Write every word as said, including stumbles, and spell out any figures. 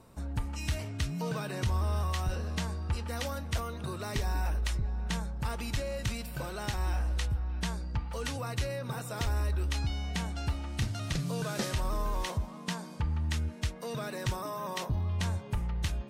Yeah, over them all. If they want on Goliath, I be David for life. Oluwade my side. Over them all. Over them all.